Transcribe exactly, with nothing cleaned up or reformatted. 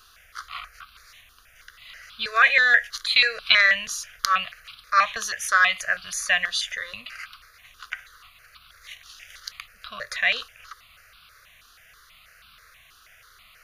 You want your two ends on opposite sides of the center string. Pull it tight.